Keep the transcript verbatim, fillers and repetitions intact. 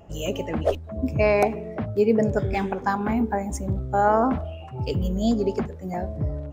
ya kita bikin. Oke, okay. Jadi bentuk yang pertama yang paling simple kayak gini, jadi kita tinggal